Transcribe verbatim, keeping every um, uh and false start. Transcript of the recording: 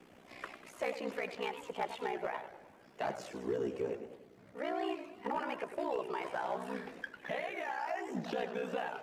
Searching for a chance to catch my breath. That's really good. Really? I don't want to make a fool of myself. Hey guys, check this out.